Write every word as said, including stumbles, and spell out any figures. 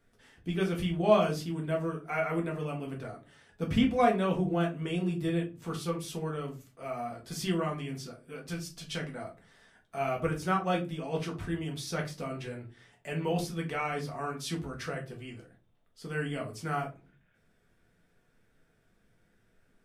Because if he was, he would never. I, I would never let him live it down. The people I know who went mainly did it for some sort of uh, to see around the inside, uh, to to check it out. Uh, but it's not like the ultra premium sex dungeon, and most of the guys aren't super attractive either. So there you go. It's not.